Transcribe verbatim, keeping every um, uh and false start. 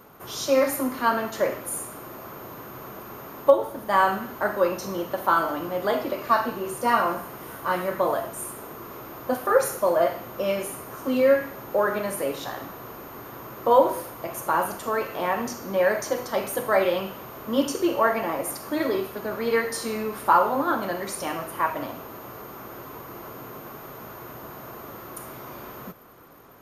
share some common traits. Both of them are going to meet the following, and I'd like you to copy these down on your bullets. The first bullet is clear organization. Both expository and narrative types of writing need to be organized clearly for the reader to follow along and understand what's happening.